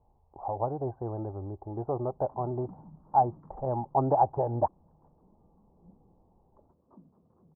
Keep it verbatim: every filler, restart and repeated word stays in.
what do they say when they have a meeting? This was not the only item on the agenda.